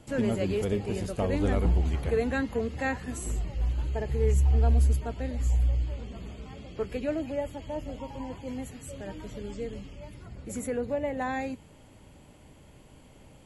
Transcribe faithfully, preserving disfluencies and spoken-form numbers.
Desde ayer estoy pidiendo que vengan, que vengan con cajas para que les pongamos sus papeles. Porque yo los voy a sacar, los voy a poner aquí en mesas para que se los lleven. Y si se los vuela el aire...